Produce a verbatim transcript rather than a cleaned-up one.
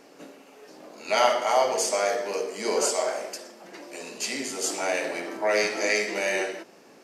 Not our sight, but your sight. In Jesus' name we pray, amen.